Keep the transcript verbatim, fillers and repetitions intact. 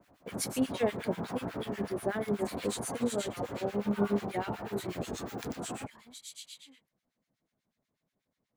Its featured complete new design of similar to all new Yahoo!